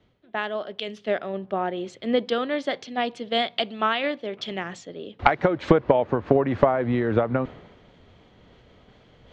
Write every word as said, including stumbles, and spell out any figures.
battle against their own bodies, and the donors at tonight's event admire their tenacity. I coach football for forty-five years. I've known